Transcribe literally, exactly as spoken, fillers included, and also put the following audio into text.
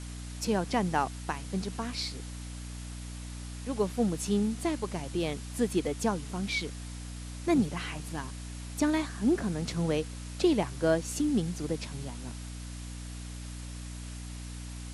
却要占到百分之八十。如果父母亲再不改变自己的教育方式，那你的孩子啊，将来很可能成为这两个新民族的成员了。